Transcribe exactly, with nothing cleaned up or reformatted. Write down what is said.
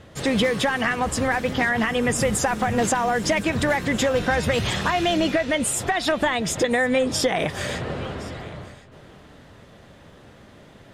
Studio John Hamilton, Ravi Karen, Hani Masood, Safwan Nazal, our Executive Director Julie Crosby. I'm Amy Goodman. Special thanks to Nermeen Sheikh.